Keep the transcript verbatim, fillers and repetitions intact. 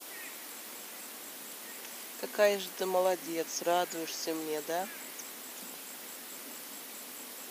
какая же ты молодец, радуешься мне, да?